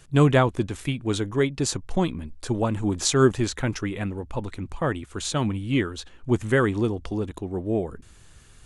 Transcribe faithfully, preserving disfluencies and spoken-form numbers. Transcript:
No doubt the defeat was a great disappointment to one who had served his country and the Republican Party for so many years with very little political reward.